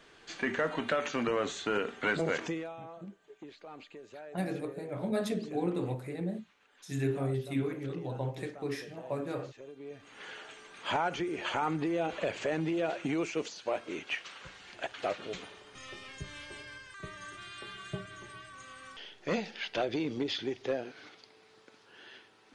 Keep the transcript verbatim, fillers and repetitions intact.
Te kako tačno da vas predstavim? Evet bakayım ama bence bu arada vakayeme siz de gayet iyi oynuyor. Adam tek başına hala. Hacı Hamdiya Efendiya Yusuf Svahic. E, šta vi mislite